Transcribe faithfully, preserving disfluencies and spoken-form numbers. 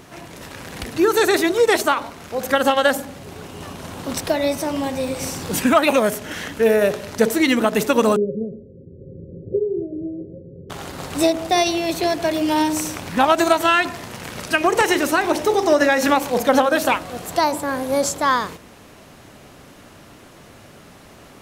流星選手にいでした。お疲れ様です。お疲れ様です。ありがとうございます。えー、じゃあ次に向かって一言お願いします。絶対優勝取ります。頑張ってください。じゃあ森田選手、最後一言お願いします。お疲れ様でした。お疲れ様でした。